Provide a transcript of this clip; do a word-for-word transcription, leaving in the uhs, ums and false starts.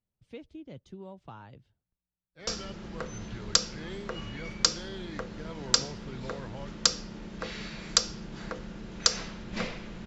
fifty to two oh five. And at the Mercantile Exchange yesterday, cattle were mostly lower hog.